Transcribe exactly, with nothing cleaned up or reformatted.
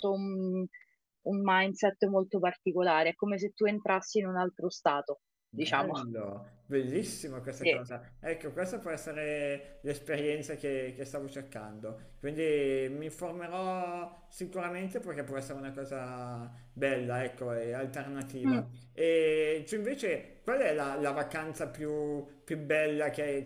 tutto un, un mindset molto particolare, è come se tu entrassi in un altro stato, diciamo. Bello, bellissima questa Sì. cosa. Ecco, questa può essere l'esperienza che, che stavo cercando. Quindi mi informerò sicuramente perché può essere una cosa bella, ecco, e alternativa. Mm. E tu invece, qual è la, la vacanza più, più bella che hai,